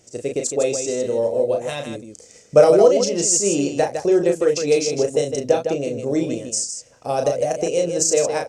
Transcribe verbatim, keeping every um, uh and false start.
if it gets wasted or, or what have you. But I wanted you to see that clear differentiation within deducting ingredients. Uh, that at the end of the sale,